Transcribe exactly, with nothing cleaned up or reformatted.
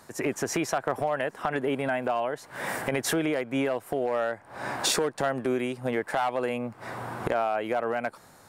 It's, it's a Seasucker Hornet, one hundred eighty-nine dollars, and it's really ideal for short-term duty when you're traveling. Uh, you got to rent a